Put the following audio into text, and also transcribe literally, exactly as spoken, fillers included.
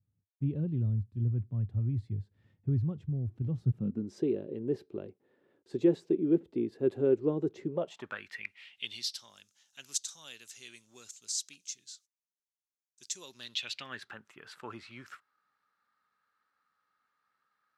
The early lines delivered by Tiresias, who is much more philosopher than seer in this play, suggest that Euripides had heard rather too much debating in his time and was tired of hearing worthless speeches. The two old men chastise Pentheus for his youth.